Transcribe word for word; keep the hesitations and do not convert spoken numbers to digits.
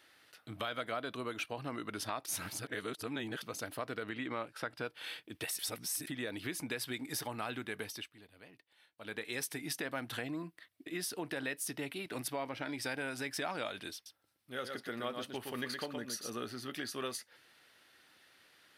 Weil wir gerade darüber gesprochen haben, über das Harte, was sein Vater, der Willi, immer gesagt hat, das viele ja nicht wissen, deswegen ist Ronaldo der beste Spieler der Welt. Weil er der Erste ist, der beim Training ist und der Letzte, der geht. Und zwar wahrscheinlich seit er sechs Jahre alt ist. Ja, es ja, gibt den alten Spruch von nichts kommt nichts. Also es ist wirklich so, dass